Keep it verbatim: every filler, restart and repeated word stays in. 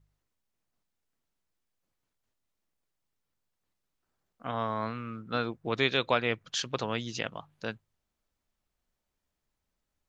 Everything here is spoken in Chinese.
嗯，那我对这个观点持不同的意见吧。但